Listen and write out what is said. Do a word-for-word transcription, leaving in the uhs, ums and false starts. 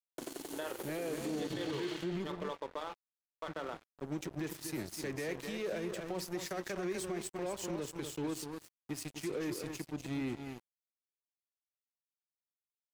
né, do público algum tipo de deficiência. A ideia é que a gente possa deixar cada vez mais próximo das pessoas esse, esse tipo de